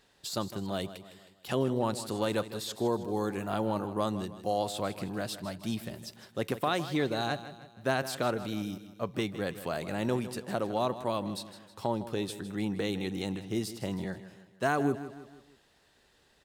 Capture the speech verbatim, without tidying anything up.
something like, Kellen wants to light up the scoreboard and I want to run the ball so I can rest my defense. Like, if I hear that, that's got to be a big red flag. And I know he t- had a lot of problems calling plays for Green Bay near the end of his tenure. That would